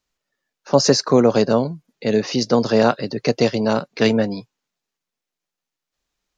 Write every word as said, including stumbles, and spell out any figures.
Francesco Loredan est le fils d'Andrea et de Caterina Grimani.